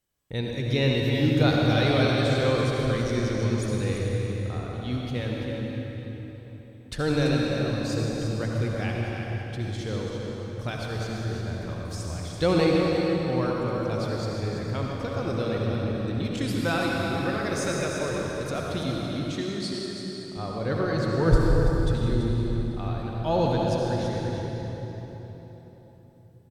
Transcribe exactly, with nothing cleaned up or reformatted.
And again, if you got value out of this show, as crazy as it was today, uh, you can turn that and send it directly back to the show, class racing dot com slash donate, or go to class racing dot com, click on the donate button, and then you choose the value. We're not going to set that for you. It's up to you. You choose uh, whatever is worth to you, uh, and all of it is appreciated.